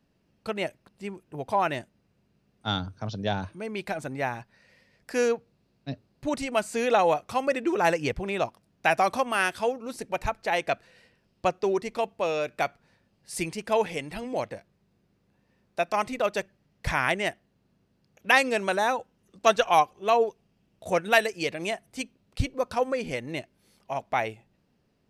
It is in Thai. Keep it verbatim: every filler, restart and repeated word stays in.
ก็เนี่ยที่หัวข้อเนี่ยอ่าคำสัญญาไม่มีคำสัญญาคือผู้ที่มาซื้อเราอ่ะเขาไม่ได้ดูรายละเอียดพวกนี้หรอกแต่ตอนเข้ามาเขารู้สึกประทับใจกับประตูที่เขาเปิดกับสิ่งที่เขาเห็นทั้งหมดอ่ะแต่ตอนที่เราจะขายเนี่ยได้เงินมาแล้วตอนจะออกเราขนรายละเอียดอย่างเงี้ยที่คิดว่าเขาไม่เห็นเนี่ยออกไป